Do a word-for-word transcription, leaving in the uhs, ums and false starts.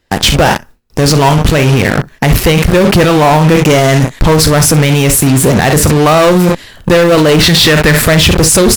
but there's a long play here. I think they'll get along again post-WrestleMania season. I just love their relationship. Their friendship is so